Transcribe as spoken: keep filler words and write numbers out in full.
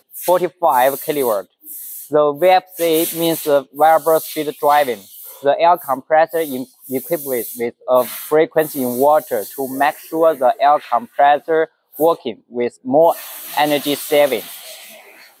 forty-five kilowatt. The V F C means uh, variable speed driving. The air compressor is equipped with, with a frequency inverter to make sure the air compressor working with more energy saving.